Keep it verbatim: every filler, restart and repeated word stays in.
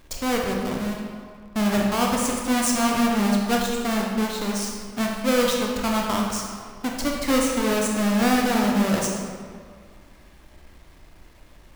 terribly, and when all the sixteen Salvadorans rushed round bushes and flourished their tomahawks, he took to his heels and ran down the hills.